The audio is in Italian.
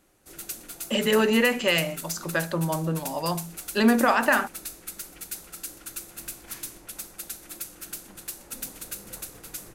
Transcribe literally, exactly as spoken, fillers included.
E devo dire che ho scoperto un mondo nuovo. L'hai mai provata?